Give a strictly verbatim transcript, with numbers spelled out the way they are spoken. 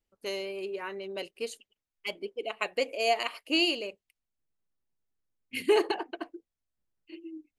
ت يعني ما لكيش قد كده حبيت آآ أحكي لِك.